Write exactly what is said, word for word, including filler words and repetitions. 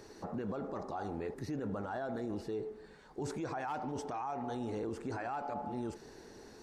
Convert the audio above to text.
अपने बल पर कायम है, किसी ने बनाया नहीं उसे, उसकी हयात मुस्तआर नहीं है, उसकी हयात अपनी